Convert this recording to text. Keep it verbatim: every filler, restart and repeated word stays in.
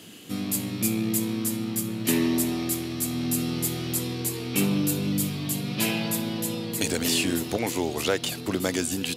Mesdames, Messieurs, bonjour. Jacques pour le magazine du